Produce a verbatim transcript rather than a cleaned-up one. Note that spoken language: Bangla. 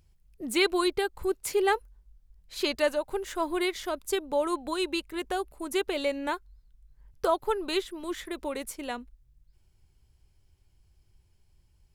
যে বইটা খুঁজছিলাম সেটা যখন শহরের সবচেয়ে বড় বই বিক্রেতাও খুঁজে পেলেন না, তখন বেশ মুষড়ে পড়েছিলাম।